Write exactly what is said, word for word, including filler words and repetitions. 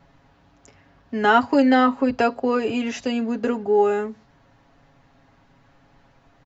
нахуй нахуй такой или что нибудь другое